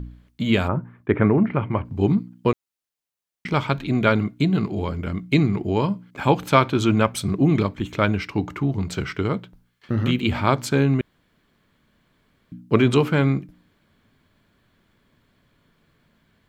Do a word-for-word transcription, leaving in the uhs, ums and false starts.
Ja, der Kanonenschlag macht Bumm und der Kanonenschlag hat in deinem Innenohr, in deinem Innenohr hauchzarte Synapsen, unglaublich kleine Strukturen zerstört, mhm. die die Haarzellen mit. Und insofern